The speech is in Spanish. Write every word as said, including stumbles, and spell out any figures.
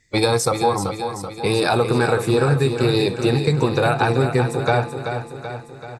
vida de esa forma. Eh, a lo que me refiero es de que tienes que encontrar algo en que enfocar.